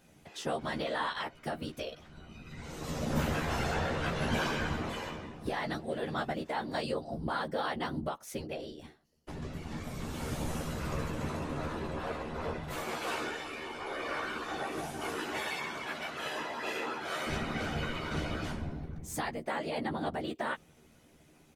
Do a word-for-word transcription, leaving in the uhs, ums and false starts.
Metro Manila at Cavite. Yan ang ulo ng mga balita ngayong umaga ng Boxing Day. Sa detalye ng mga balita,